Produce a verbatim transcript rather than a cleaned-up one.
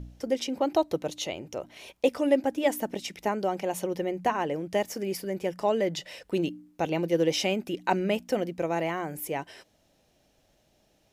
del cinquantotto per cento, e con l'empatia sta precipitando anche la salute mentale. Un terzo degli studenti al college, quindi parliamo di adolescenti, ammettono di provare ansia.